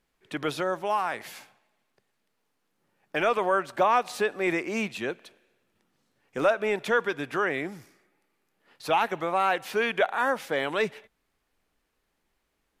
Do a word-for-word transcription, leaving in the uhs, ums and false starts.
to preserve life. In other words, God sent me to Egypt. He let me interpret the dream so I could provide food to our family